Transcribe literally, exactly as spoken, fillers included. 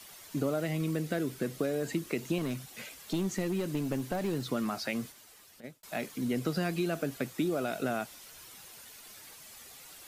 dólares en inventario, usted puede decir que tiene quince días de inventario en su almacén. ¿Eh? Y entonces aquí la perspectiva, la, la